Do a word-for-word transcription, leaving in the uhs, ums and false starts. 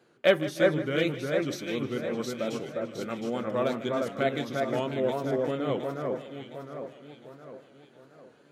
Every single day, just a little bit more special. The number one product in this package is Lawnmower four point oh.